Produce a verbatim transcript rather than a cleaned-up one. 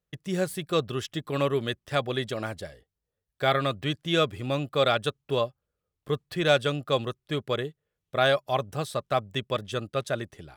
ଐତିହାସିକ ଦୃଷ୍ଟିକୋଣରୁ ମିଥ୍ୟା ବୋଲି ଜଣାଯାଏ, କାରଣ ଦ୍ୱିତୀୟ ଭୀମଙ୍କ ରାଜତ୍ୱ ପୃଥ୍ୱୀରାଜଙ୍କ ମୃତ୍ୟୁ ପରେ ପ୍ରାୟ ଅର୍ଦ୍ଧ ଶତାବ୍ଦୀ ପର୍ଯ୍ୟନ୍ତ ଚାଲିଥିଲା ।